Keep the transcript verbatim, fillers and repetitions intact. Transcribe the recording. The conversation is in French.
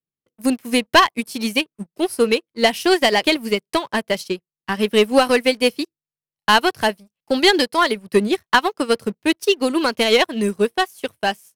vous ne pouvez pas utiliser ou consommer la chose à laquelle vous êtes tant attaché. Arriverez-vous à relever le défi? À votre avis, combien de temps allez-vous tenir avant que votre petit Gollum intérieur ne refasse surface?